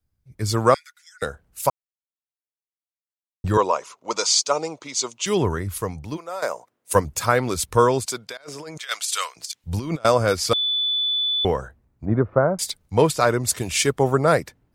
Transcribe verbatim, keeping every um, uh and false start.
is around the corner. Find your life with a stunning piece of jewelry from Blue Nile. From timeless pearls to dazzling gemstones, Blue Nile has some. Need it fast? Most items can ship overnight.